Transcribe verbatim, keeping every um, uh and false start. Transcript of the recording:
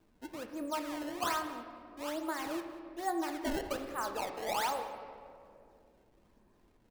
สื่อพิมพ์วันนี้ยังรู้ไหมเรื่องนั้นจะเป็นข่าวใหญ่ไปแล้ว